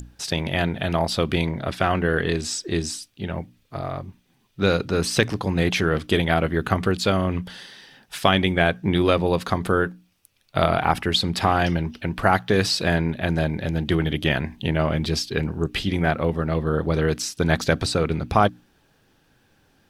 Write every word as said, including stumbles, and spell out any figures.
and and also being a founder is is you know uh, the the cyclical nature of getting out of your comfort zone, finding that new level of comfort uh, after some time and, and practice, and and then and then doing it again, you know, and just and repeating that over and over, whether it's the next episode in the pod.